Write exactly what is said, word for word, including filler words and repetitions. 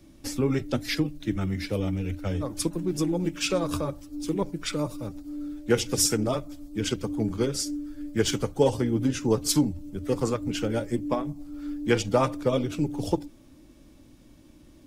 מסלול התנגשות עם הממשל האמריקאי. ארצות הברית זה לא מקשה אחת, זה לא מקשה אחת. יש את הסנאט, יש את הקונגרס, יש את הכוח היהודי שהוא עצום, יותר חזק משהיה אי פעם, יש דעת קהל, יש לנו כוחות